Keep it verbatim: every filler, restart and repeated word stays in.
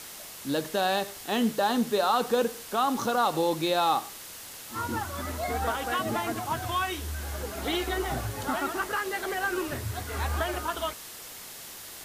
लगता है and time पे आकर काम खराब हो गया।